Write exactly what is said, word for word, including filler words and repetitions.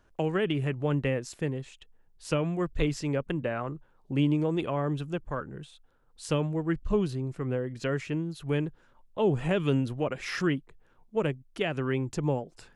already had one dance finished. Some were pacing up and down, leaning on the arms of their partners. Some were reposing from their exertions when, oh heavens, what a shriek! What a gathering tumult!